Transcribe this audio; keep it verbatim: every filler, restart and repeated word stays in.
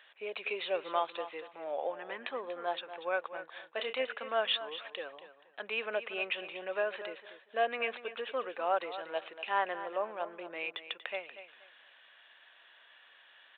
The education of the masters is more ornamental than that of the workmen, but it is commercial still, and even at the ancient universities, learning is but little regarded unless it can in the long run be made to pay.